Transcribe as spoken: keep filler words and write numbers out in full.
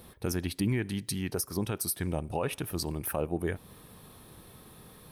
tatsächlich Dinge, die, die das Gesundheitssystem dann bräuchte für so einen Fall, wo wir